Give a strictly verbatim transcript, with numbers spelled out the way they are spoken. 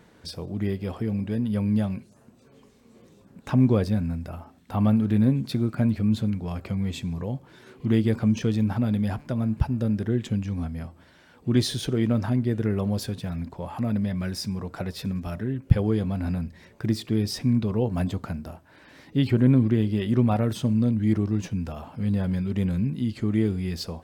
그래서 우리에게 허용된 역량 탐구하지 않는다. 다만 우리는 지극한 겸손과 경외심으로 우리에게 감추어진 하나님의 합당한 판단들을 존중하며 우리 스스로 이런 한계들을 넘어서지 않고 하나님의 말씀으로 가르치는 바를 배워야만 하는 그리스도의 생도로 만족한다. 이 교리는 우리에게 이루 말할 수 없는 위로를 준다. 왜냐하면 우리는 이 교리에 의해서